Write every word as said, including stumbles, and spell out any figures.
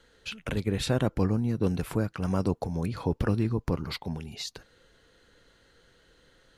regresar a Polonia donde fue aclamado como hijo pródigo por los comunistas.